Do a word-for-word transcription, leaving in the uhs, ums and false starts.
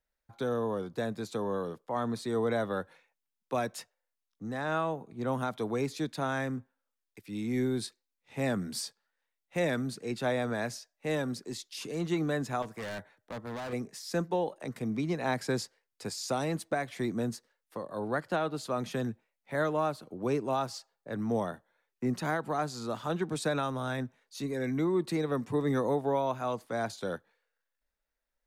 doctor or the dentist or the pharmacy or whatever. But now you don't have to waste your time if you use Hims. Hims, H I M S, Hims is changing men's healthcare by providing simple and convenient access to science-backed treatments for erectile dysfunction, hair loss, weight loss, and more. The entire process is one hundred percent online, so you get a new routine of improving your overall health faster.